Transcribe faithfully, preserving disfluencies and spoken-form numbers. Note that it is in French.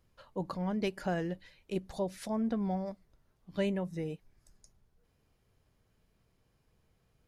aux grandes écoles est profondément rénové.